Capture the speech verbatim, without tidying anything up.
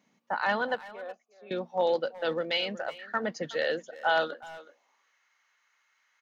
The island appears to hold the remains of hermitages of